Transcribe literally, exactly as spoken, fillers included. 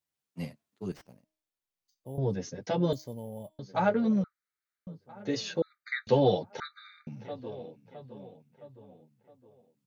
ね、どうですかね。そうですね。多分その、あるんでしょうけど、多分、多分、多分、多分、